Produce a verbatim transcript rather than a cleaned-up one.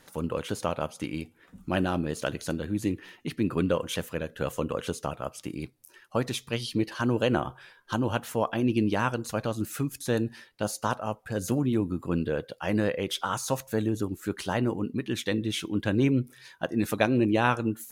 von deutsche startups punkt de. Mein Name ist Alexander Hüsing, ich bin Gründer und Chefredakteur von deutsche startups punkt de. Heute spreche ich mit Hanno Renner. Hanno hat vor einigen Jahren, zweitausendfünfzehn, das Startup Personio gegründet, eine H R-Softwarelösung für kleine und mittelständische Unternehmen, hat in den vergangenen Jahren